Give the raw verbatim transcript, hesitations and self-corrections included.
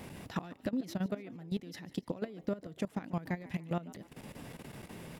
台。咁而上個月民意調查結果咧，亦都喺度觸發外界嘅評論嘅。